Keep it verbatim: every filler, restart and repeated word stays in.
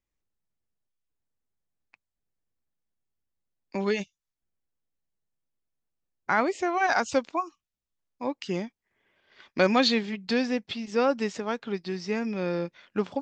Oui. Ah oui, c'est vrai, à ce point. Ok. Mais moi, j'ai vu deux épisodes et c'est vrai que le deuxième, euh, le premier